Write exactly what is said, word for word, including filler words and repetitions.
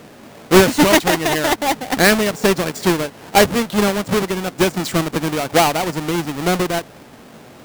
We have sweltering in here. And we have stage lights too, but I think, you know, once people get enough distance from it, they're going to be like, wow, that was amazing. Remember that